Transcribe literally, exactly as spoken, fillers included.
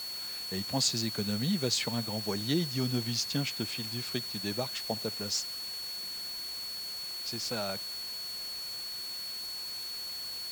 Et il prend ses économies, il va sur un grand voilier, il dit au novice, tiens, je te file du fric, tu débarques, je prends ta place. C'est ça.